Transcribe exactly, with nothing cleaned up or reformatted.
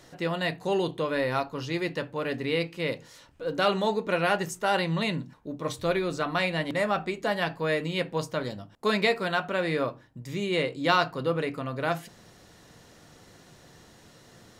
One kolutove, ako živite pored rijeke, da li mogu preraditi stari mlin u prostoriju za majnanje? Nema pitanja koje nije postavljeno. CoinGecko je napravio dvije jako dobre ikonografije.